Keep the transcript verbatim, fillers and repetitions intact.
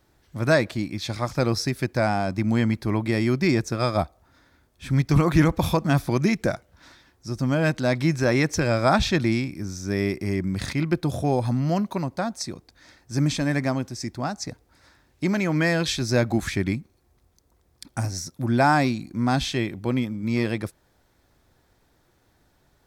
ודאי, כי שכחת להוסיף את הדימוי המיתולוגי היהודי, יצר הרע. שהוא מיתולוגי לא פחות מאפרודיטה. זאת אומרת, להגיד זה היצר הרע שלי, זה אה, מכיל בתוכו המון קונוטציות. זה משנה לגמרי את הסיטואציה. אם אני אומר שזה הגוף שלי, אז אולי מה ש... בוא נהיה רגע...